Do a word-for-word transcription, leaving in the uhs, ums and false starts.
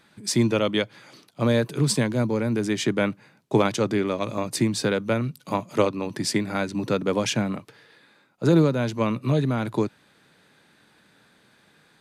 színdarabja, amelyet Rusnyák Gábor rendezésében Kovács Adéllal a címszerepben a Radnóti Színház mutat be vasárnap. Az előadásban Nagy Márkot,